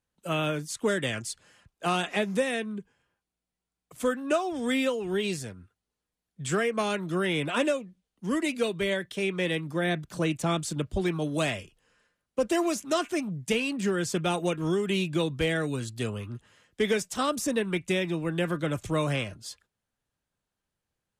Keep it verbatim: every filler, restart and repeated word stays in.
uh, square dance. Uh, and then, for no real reason, Draymond Green, I know Rudy Gobert came in and grabbed Klay Thompson to pull him away, but there was nothing dangerous about what Rudy Gobert was doing because Thompson and McDaniel were never going to throw hands.